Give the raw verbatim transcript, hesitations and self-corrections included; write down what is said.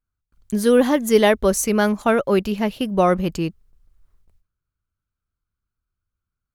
যোৰহাট জিলাৰ পশ্চিমাংশৰ ঐতিহাসিক বৰভেটিত